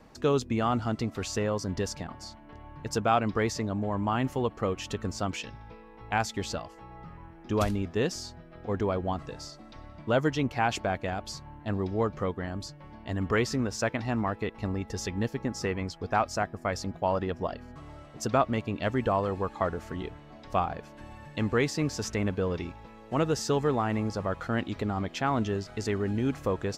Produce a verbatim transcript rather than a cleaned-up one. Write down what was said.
This goes beyond hunting for sales and discounts. It's about embracing a more mindful approach to consumption. Ask yourself, do I need this or do I want this? Leveraging cashback apps and reward programs and embracing the secondhand market can lead to significant savings without sacrificing quality of life. It's about making every dollar work harder for you. five. Embracing sustainability. One of the silver linings of our current economic challenges is a renewed focus